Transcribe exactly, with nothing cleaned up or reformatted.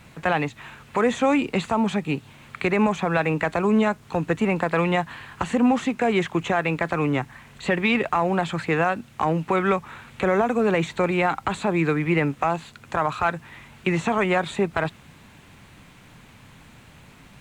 catalanes. Por eso hoy estamos aquí. Queremos hablar en Cataluña, competir en Cataluña, hacer música y escuchar en Cataluña, servir a una sociedad, a un pueblo que a lo largo de la historia ha sabido vivir en paz, trabajar y desarrollarse para